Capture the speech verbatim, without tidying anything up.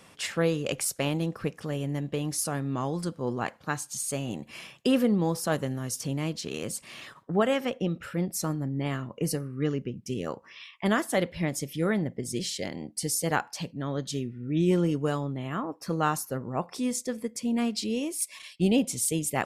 tree expanding quickly and then being so moldable like plasticine, even more so than those teenage years, whatever imprints on them now is a really big deal. And I say to parents, if you're in the position to set up technology really well now to last the rockiest of the teenage years, you need to seize that